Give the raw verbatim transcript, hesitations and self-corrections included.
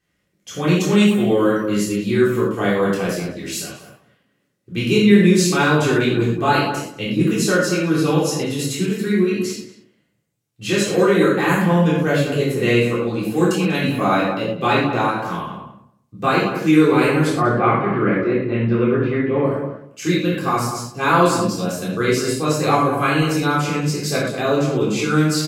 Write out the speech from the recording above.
twenty twenty-four is the year for prioritizing yourself. Begin your new smile journey with Byte, and you can start seeing results in just two to three weeks. Just order your at-home impression kit today for only fourteen ninety-five at byte dot com. Byte clear aligners are doctor-directed and delivered to your door. Treatment costs thousands less than braces, plus they offer financing options, accept eligible insurance,